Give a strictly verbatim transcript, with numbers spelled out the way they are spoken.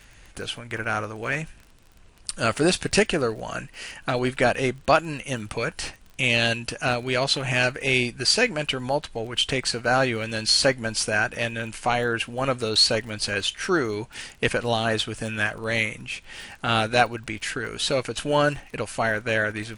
this one, get it out of the way. Uh, for this particular one, uh, we've got a button input, and uh, we also have a the segmenter multiple, which takes a value and then segments that and then fires one of those segments as true if it lies within that range. Uh, that would be true. So if it's one, it'll fire there. These